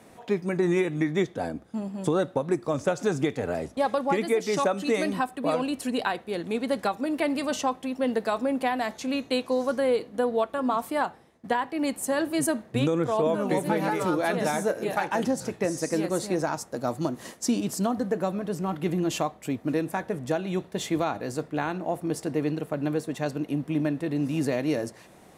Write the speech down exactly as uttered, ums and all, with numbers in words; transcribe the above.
treatment in this time, mm-hmm. so that public consciousness get arise. Yeah, but why Cricket does the shock treatment have to be only through the I P L? Maybe the government can give a shock treatment. The government can actually take over the, the water mafia. That in itself is a big no, no, problem. No, if I have to, and yes. that, yeah. I'll just take ten seconds yes, because yeah. she has asked the government. See, it's not that the government is not giving a shock treatment. In fact, if Jal Yukta Shivar is a plan of Mister Devendra Fadnavis which has been implemented in these areas,